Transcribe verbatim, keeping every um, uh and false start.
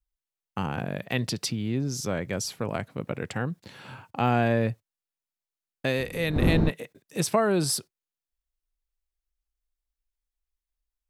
uh, entities, I guess, for lack of a better term. Uh, and and as far as